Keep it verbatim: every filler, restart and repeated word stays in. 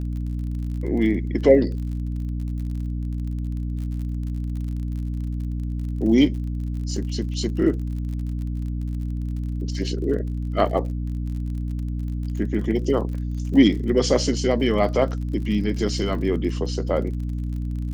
Oui, et toi? Oui, c'est c'est c'est peu. C'est c'est ouais. Ah, ah, que que que l'Inter. Oui, le Barça, c'est c'est la meilleure attaque et puis l'Inter, c'est la meilleure défense cette année.